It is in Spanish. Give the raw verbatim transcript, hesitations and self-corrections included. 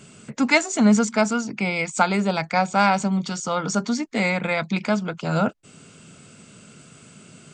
¿Tú qué haces en esos casos que sales de la casa, hace mucho sol? O sea, ¿tú sí te reaplicas bloqueador?